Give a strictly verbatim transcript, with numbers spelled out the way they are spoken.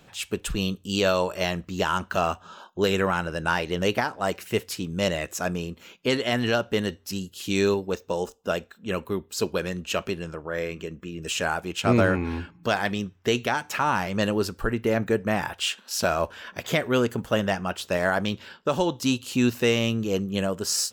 between Io and Bianca later on in the night, and they got like fifteen minutes. I mean, it ended up in a D Q with both like, you know, groups of women jumping in the ring and beating the shit out of each other. Mm. But I mean, they got time, and it was a pretty damn good match. So I can't really complain that much there. I mean, the whole D Q thing and, you know, the